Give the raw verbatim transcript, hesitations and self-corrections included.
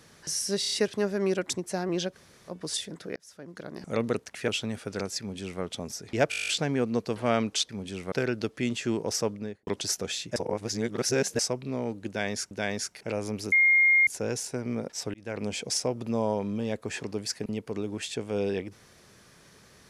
z sierpniowymi rocznicami, że obóz świętuje w swoim gronie. Robert Kwiaszenie, Federacji Młodzieży Walczącej. Ja przynajmniej odnotowałem młodzież cztery do pięciu osobnych uroczystości. Osobno Gdańsk, Gdańsk razem z C S em, Solidarność osobno, my jako środowiska niepodległościowe jak